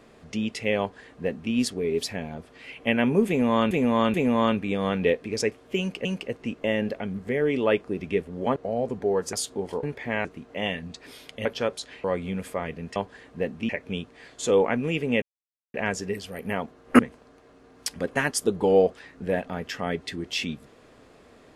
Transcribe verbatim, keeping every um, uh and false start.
detail that these waves have. And I'm moving on, moving on, moving on beyond it, because I think, I think at the end I'm very likely to give one all the boards over one path at the end, and touch-ups are all unified until that the technique. So I'm leaving it as it is right now. But that's the goal that I tried to achieve.